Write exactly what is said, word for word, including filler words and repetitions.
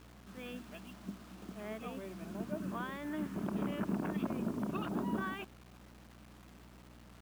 Three. Ready? Ready. Oh, wait a minute. One, two, three.